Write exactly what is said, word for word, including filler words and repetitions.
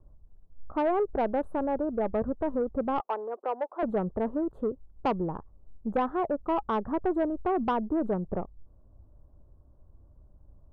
ଖୟାଲ ପ୍ରଦର୍ଶନରେ ବ୍ୟବହୃତ ହେଉଥିବା ଅନ୍ୟ ପ୍ରମୁଖ ଯନ୍ତ୍ର ହେଉଛି ତବଲା, ଯାହା ଏକ ଆଘାତଜନିତ ବାଦ୍ୟଯନ୍ତ୍ର।